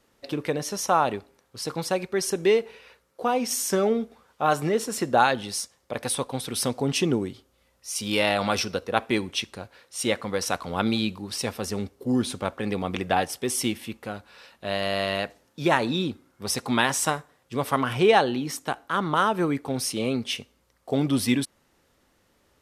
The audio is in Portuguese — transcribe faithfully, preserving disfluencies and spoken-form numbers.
aquilo que é necessário. Você consegue perceber quais são as necessidades para que a sua construção continue. Se é uma ajuda terapêutica, se é conversar com um amigo, se é fazer um curso para aprender uma habilidade específica. É... E aí você começa, de uma forma realista, amável e consciente, conduzir os